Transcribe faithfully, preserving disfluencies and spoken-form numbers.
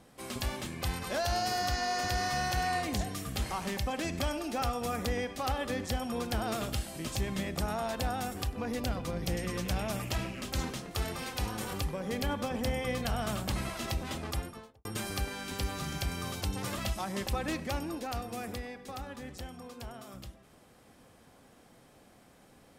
आहे पड़ गंगा वहे पड़ जमुना, पीछे में धारा बहना बहेना, बहना बहेना। आहे पड़ गंगा वहे पड़ जमुना।